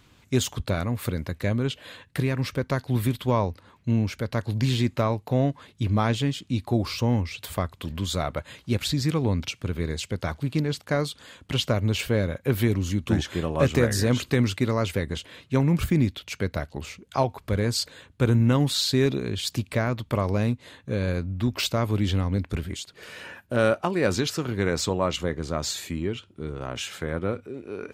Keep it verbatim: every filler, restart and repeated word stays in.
Executaram, frente a câmaras, criar um espetáculo virtual, um espetáculo digital com imagens e com os sons, de facto, do Zaba. E é preciso ir a Londres para ver esse espetáculo. E aqui, neste caso, para estar na Esfera a ver os YouTube até dezembro, temos que ir a Las Vegas. E é um número finito de espetáculos, ao que parece, para não ser esticado para além uh, do que estava originalmente previsto. Uh, aliás, este regresso a Las Vegas à Sphere, uh, à Esfera, uh,